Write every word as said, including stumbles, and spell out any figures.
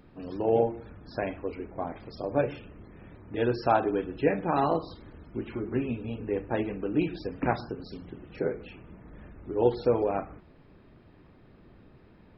when the law saying it was required for salvation. The other side were the Gentiles, which were bringing in their pagan beliefs and customs into the church. We also uh,